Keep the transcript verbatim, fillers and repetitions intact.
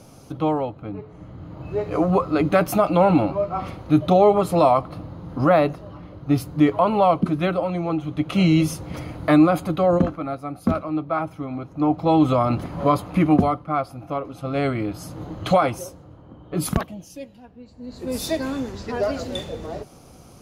The door open. It, like, that's not normal. The door was locked, red. They, they unlocked because they're the only ones with the keys, and left the door open as I'm sat on the bathroom with no clothes on whilst people walked past and thought it was hilarious. Twice. It's fucking sick. It's sick.